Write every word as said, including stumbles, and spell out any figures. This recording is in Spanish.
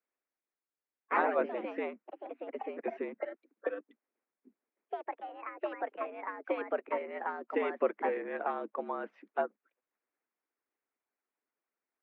Algo así, sí. Sí, sí. Sí, porque, sí, porque, sí, porque, ah, como así.